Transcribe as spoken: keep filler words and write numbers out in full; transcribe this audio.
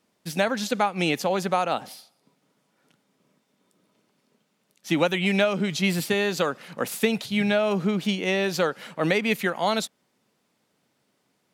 It's never just about me. It's always about us. See, whether you know who Jesus is or, or think you know who he is, or, or maybe if you're honest